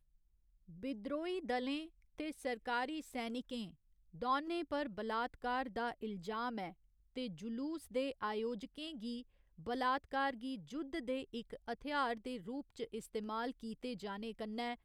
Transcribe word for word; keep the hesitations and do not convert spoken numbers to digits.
बिद्रोही दलें ते सरकारी सैनिकें दौनें पर बलात्कार दा इलजाम ऐ ते जुलूस दे आयोजकें गी बलात्कार गी जुद्ध दे इक हथ्यार दे रूप च इस्तेमाल कीते जाने कन्नै